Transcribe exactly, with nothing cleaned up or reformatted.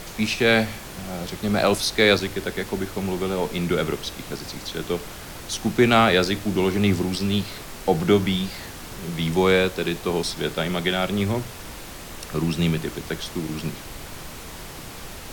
spíše, řekněme, elfské jazyky, tak jako bychom mluvili o indoevropských jazycích. Je to skupina jazyků doložených v různých obdobích vývoje, tedy toho světa imaginárního, různými typy textů, různých